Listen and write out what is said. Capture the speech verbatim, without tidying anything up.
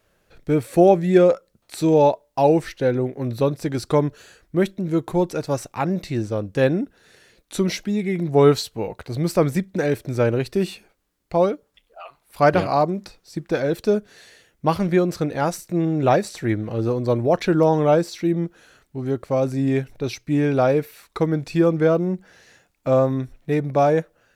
Bevor wir zur Aufstellung und Sonstiges kommen, möchten wir kurz etwas anteasern, denn zum Spiel gegen Wolfsburg, das müsste am siebten elften sein, richtig, Paul? Ja. Freitagabend, ja. siebter elfter machen wir unseren ersten Livestream, also unseren Watch-Along-Livestream, wo wir quasi das Spiel live kommentieren werden, ähm, nebenbei.